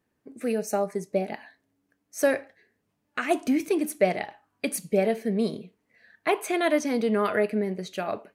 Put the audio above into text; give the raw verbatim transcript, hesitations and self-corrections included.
for yourself is better. So I do think it's better. It's better for me. I ten out of ten do not recommend this job.